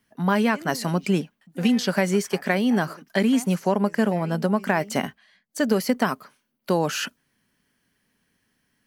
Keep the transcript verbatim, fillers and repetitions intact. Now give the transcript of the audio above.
Маяк на цьому тлі. В інших азійських країнах різні форми керована демократія. Це досі так. Тож